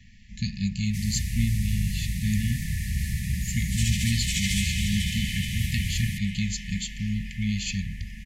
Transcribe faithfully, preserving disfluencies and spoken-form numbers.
cut against discrimination, frequent based on disability and protection against exploitation.